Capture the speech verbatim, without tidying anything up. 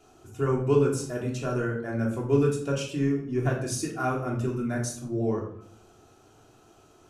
throw bullets at each other, and if a bullet touched you, you had to sit out until the next war.